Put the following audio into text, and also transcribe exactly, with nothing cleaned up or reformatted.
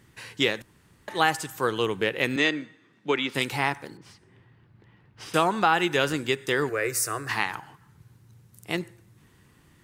Yeah, that lasted for a little bit. And then what do you think happens? Somebody doesn't get their way somehow. And